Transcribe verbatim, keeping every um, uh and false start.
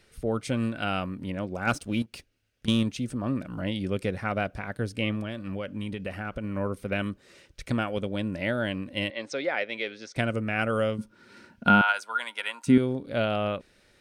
fortune, um, you know, last week being chief among them, right? You look at how that Packers game went and what needed to happen in order for them to come out with a win there. And, and, and so, yeah, I think it was just kind of a matter of, uh, as we're going to get into, uh,